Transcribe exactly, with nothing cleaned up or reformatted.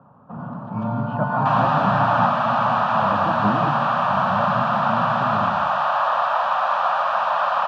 Ähnlicher Anteil.